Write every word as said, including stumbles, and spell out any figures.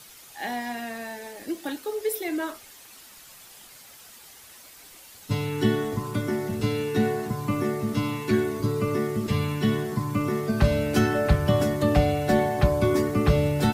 آه نقول لكم بسلامه.